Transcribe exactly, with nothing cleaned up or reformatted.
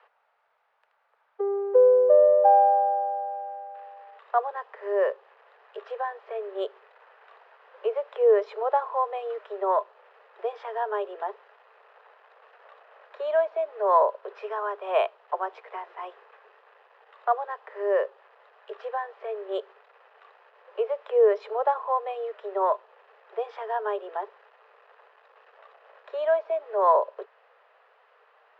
まもなくいちばん線に伊豆急下田方面行きの電車が参ります。黄色い線の内側でお待ちください。まもなくいちばん線に伊豆急下田方面行きの電車が参ります。黄色い線の